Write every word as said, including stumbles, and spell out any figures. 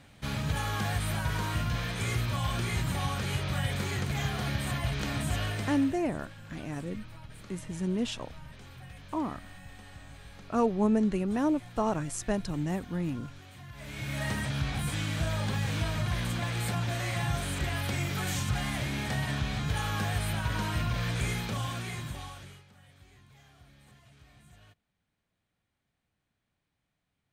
And there, I added, is his initial, R. Oh, woman, the amount of thought I spent on that ring.